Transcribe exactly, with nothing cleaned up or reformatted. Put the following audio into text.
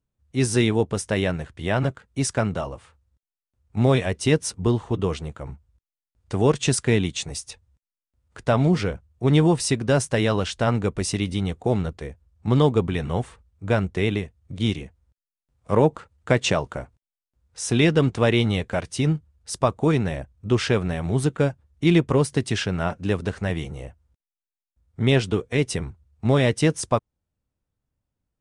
из-за его постоянных пьянок и скандалов. Мой отец был художником. Творческая личность. К тому же, у него всегда стояла штанга посередине комнаты, много блинов, гантели, гири. Рок, качалка. Следом творение картин, спокойная, душевная музыка или просто тишина для вдохновения. Между этим, мой отец спокойно